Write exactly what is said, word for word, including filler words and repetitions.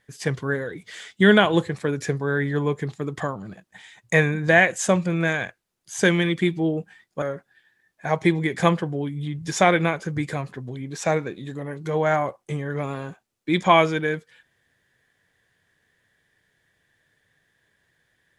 It's temporary. You're not looking for the temporary. You're looking for the permanent. And that's something that so many people, uh, how people get comfortable. You decided not to be comfortable. You decided that you're going to go out and you're going to be positive.